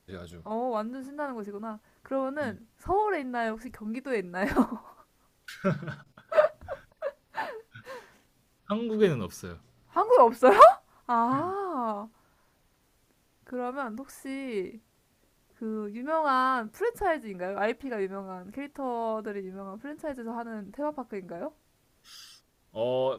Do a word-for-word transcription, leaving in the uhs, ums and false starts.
그래가지고 어, 완전 신나는 곳이구나. 음. 그러면은 서울에 있나요? 혹시 경기도에 있나요? 한국에는 없어요. 한국에 없어요? 음. 아, 그러면 혹시 그 유명한 프랜차이즈인가요? 아이피가 유명한 캐릭터들이 유명한 프랜차이즈에서 하는 테마파크인가요? 어